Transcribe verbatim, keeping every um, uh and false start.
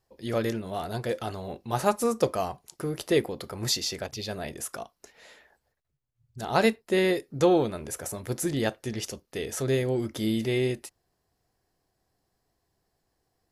言われるのは、なんかあの、摩擦とか空気抵抗とか無視しがちじゃないですか。なあれってどうなんですか？その物理やってる人ってそれを受け入れて、